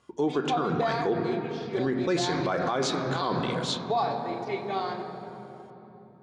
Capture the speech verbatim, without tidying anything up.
overturn Michael and replace him by Isaac Comenius. What? They take on